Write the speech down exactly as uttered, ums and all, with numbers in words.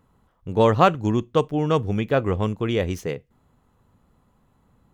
গঢ়াত গুৰুত্বপূৰ্ণ ভূমিকা গ্ৰহণ কৰি আহিছে